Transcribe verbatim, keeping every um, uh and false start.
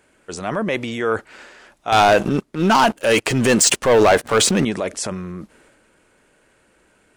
a number. Maybe you're uh, n- not a convinced pro-life person and you'd like some